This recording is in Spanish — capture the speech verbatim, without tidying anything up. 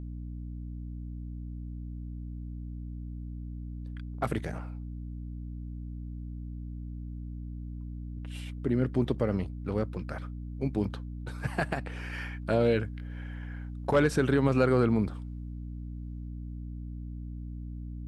África. Primer punto para mí, lo voy a apuntar. Un punto. A ver, ¿cuál es el río más largo del mundo?